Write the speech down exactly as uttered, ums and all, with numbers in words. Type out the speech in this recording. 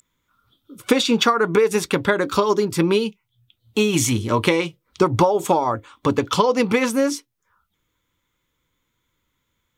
Fishing charter business compared to clothing, to me, easy, okay? They're both hard. But the clothing business,